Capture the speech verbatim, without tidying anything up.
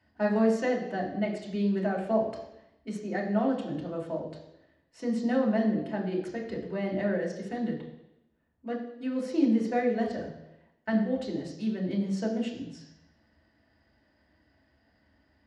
I've always said that next to being without fault is the acknowledgement of a fault, since no amendment can be expected where an error is defended. But you will see in this very letter, and haughtiness even in his submissions.